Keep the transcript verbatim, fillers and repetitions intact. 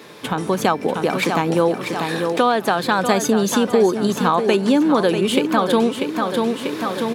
传播效果表示担忧。周二早上，在悉尼西部一条被淹没的雨水道中，水道中，水道中。